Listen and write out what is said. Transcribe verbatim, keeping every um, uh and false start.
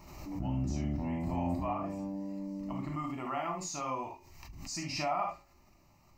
One, two, three, four, five. And we can move it around, so C sharp,